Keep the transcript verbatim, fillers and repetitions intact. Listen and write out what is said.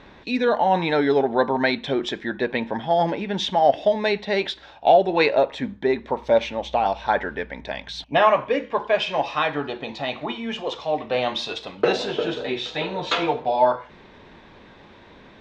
either on, you know, your little Rubbermaid totes if you're dipping from home, even small homemade tanks, all the way up to big professional style hydro dipping tanks. Now in a big professional hydro dipping tank, we use what's called a dam system. This is just a stainless steel bar